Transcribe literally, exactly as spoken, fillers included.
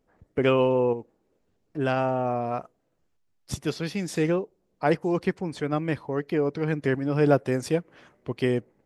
Pero la, si te soy sincero, hay juegos que funcionan mejor que otros en términos de latencia, porque